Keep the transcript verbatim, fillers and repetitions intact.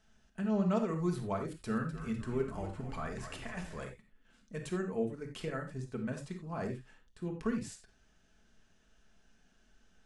I know another whose wife turned into an ultra-pious Catholic and turned over the care of his domestic life to a priest.